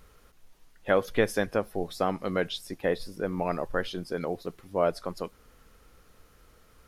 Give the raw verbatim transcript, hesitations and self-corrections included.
Healthcare Center for some emergency cases and mine operations and also provides consultation.